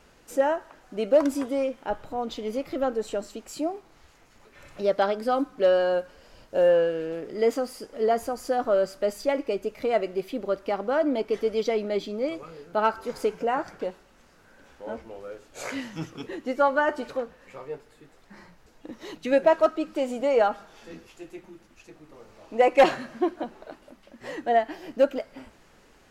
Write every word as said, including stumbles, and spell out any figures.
Ça, des bonnes idées à prendre chez les écrivains de science-fiction. Il y a par exemple euh, euh, l'ascenseur spatial qui a été créé avec des fibres de carbone, mais qui était déjà imaginé par Arthur C. Clarke. Bon, hein? Je m'en vais. Tu t'en vas, tu trouves. Je reviens tout de suite. Tu veux pas qu'on te pique tes idées, hein? Je t'écoute, je t'écoute en même temps. D'accord. Voilà. Donc,